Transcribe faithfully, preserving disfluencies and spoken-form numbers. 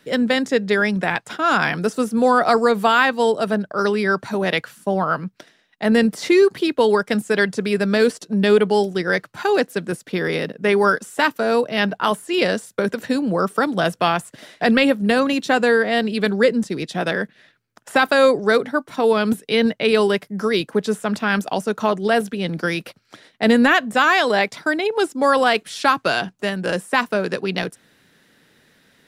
invented during that time. This was more a revival of an earlier poetic form. And then two people were considered to be the most notable lyric poets of this period. They were Sappho and Alcaeus, both of whom were from Lesbos and may have known each other and even written to each other. Sappho wrote her poems in Aeolic Greek, which is sometimes also called Lesbian Greek. And in that dialect, her name was more like Shapa than the Sappho that we know.